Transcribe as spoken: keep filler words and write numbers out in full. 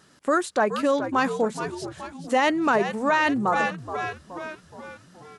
First I killed my horses, then my grandmother.